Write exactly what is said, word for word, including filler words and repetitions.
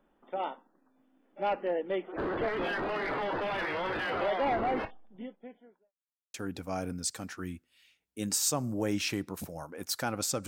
top. Not that it makes it. I got a nice view pictures. Divide in this country in some way, shape, or form. It's kind of a subject.